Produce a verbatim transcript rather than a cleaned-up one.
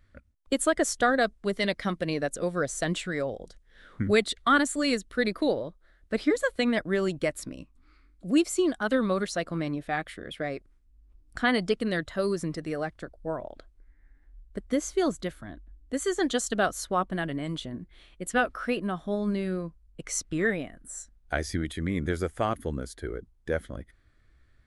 It's like a startup within a company that's over a century old, hmm. which honestly is pretty cool. But here's the thing that really gets me. We've seen other motorcycle manufacturers, right, kind of dipping their toes into the electric world. But this feels different. This isn't just about swapping out an engine. It's about creating a whole new experience. I see what you mean. There's a thoughtfulness to it, definitely.